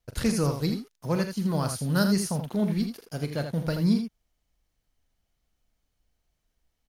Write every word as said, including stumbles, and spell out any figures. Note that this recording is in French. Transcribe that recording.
la trésorerie relativement à son indécente conduite avec la compagnie